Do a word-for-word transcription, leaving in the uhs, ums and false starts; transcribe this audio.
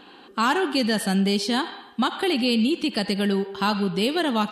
ಆರೋಗ್ಯದ ಸಂದೇಶ, ಮಕ್ಕಳಿಗೆ ನೀತಿ ಕಥೆಗಳು ಹಾಗೂ ದೇವರ ವಾಕ್ಯ